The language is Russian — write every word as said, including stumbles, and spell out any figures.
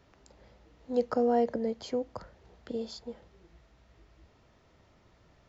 николай гнатюк песни